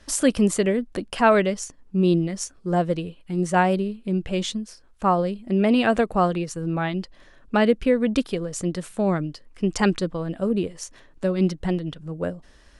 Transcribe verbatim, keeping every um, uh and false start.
Lastly, consider that cowardice, meanness, levity, anxiety, impatience, folly, and many other qualities of the mind might appear ridiculous and deformed, contemptible and odious, though independent of the will.